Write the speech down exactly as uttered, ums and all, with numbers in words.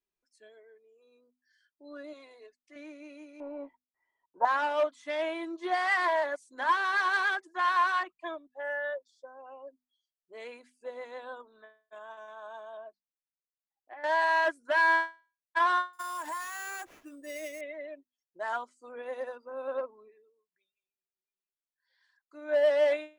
turning with thee. Thou changest not, thy compassion, they fail not. As thou hast been, thou forever will be. Great